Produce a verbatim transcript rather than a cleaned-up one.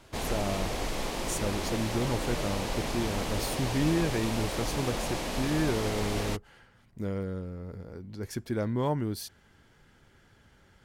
Ça, ça, ça lui donne en fait un côté, un, un sourire et une façon d'accepter, euh, euh, d'accepter la mort, mais aussi